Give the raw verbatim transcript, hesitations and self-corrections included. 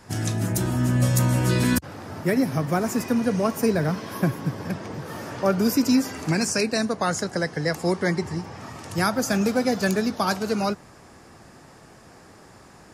यार ये हब वाला सिस्टम मुझे बहुत सही लगा। और दूसरी चीज़, मैंने सही टाइम पे पार्सल कलेक्ट कर लिया, फोर ट्वेंटी थ्री। यहाँ पे संडे को क्या जनरली पाँच बजे मॉल